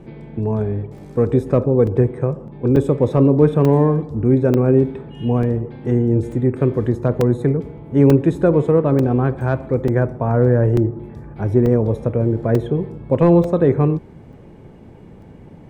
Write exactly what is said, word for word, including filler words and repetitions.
মই প্ৰতিষ্ঠাপক অধ্যক্ষ ঊনৈছশ পঁচানব্বৈ চনৰ দুই জানুৱাৰীত মই এই ইনষ্টিটিউটখন প্ৰতিষ্ঠা কৰিছিলোঁ। এই ঊনত্ৰিছটা বছৰত আমি নানা ঘাট প্ৰতিঘাত পাৰ হৈ আহি আজিৰ এই অৱস্থাটো আমি পাইছোঁ। প্ৰথম অৱস্থাত এইখন